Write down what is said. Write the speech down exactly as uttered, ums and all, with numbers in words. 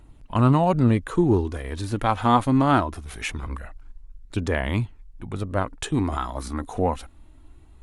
On an ordinary cool day it is about half a mile to the fishmonger. Today it was about two miles and a quarter.